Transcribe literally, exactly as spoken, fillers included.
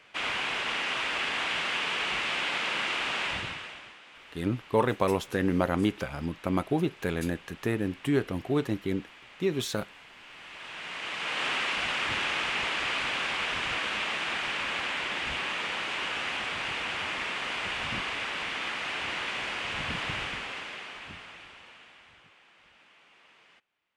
Koripallosta en ymmärrä mitään, mutta mä kuvittelen, että teidän työt on kuitenkin tietyssä